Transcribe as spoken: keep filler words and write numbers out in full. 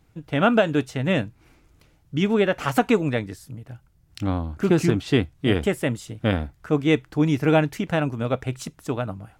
대만 반도체는 미국에다 다섯 개 공장 짓습니다. 어, 그 티에스엠씨. 규, 예. 티에스엠씨. 예. 거기에 돈이 들어가는 투입하는 규모가 백십 조가 넘어요.